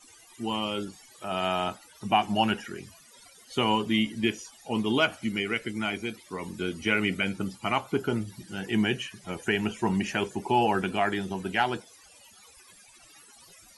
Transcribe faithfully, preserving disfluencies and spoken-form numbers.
was uh, about monitoring. So the this on the left, you may recognize it from the Jeremy Bentham's Panopticon uh, image, uh, famous from Michel Foucault or the Guardians of the Galaxy.